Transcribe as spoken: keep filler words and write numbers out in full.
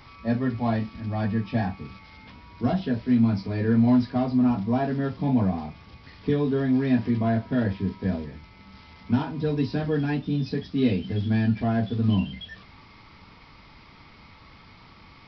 Edward White, and Roger Chaffee. Russia, three months later, mourns cosmonaut Vladimir Komarov, killed during re-entry by a parachute failure. Not until December nineteen sixty-eight does man try for the moon.